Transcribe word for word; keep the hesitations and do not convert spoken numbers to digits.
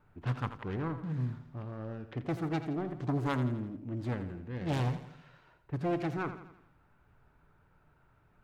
안타깝고요. 음. 어, 그때 소개했던 건 부동산 문제였는데 네. 대통령께서